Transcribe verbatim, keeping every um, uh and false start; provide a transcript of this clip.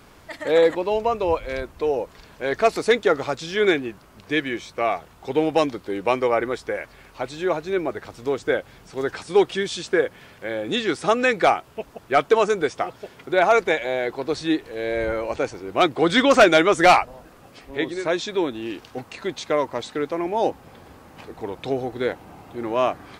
えー、子供バンド、えー、っと、えー、かつてせんきゅうひゃくはちじゅうねんにデビューした子供バンドというバンドがありまして、はちじゅうはちねんまで活動して、そこで活動休止して、えー、にじゅうさんねんかんやってませんでした。で晴れて、えー、今年、えー、私たち満ごじゅうごさいになりますが、平気で再始動に大きく力を貸してくれたのもこの東北でというのは、